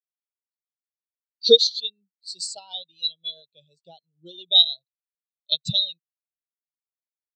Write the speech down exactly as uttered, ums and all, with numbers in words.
Christian society in America has gotten really bad at telling